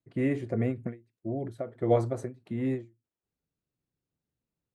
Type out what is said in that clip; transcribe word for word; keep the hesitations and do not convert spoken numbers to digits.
Queijo também com leite puro, sabe, que eu gosto bastante de queijo.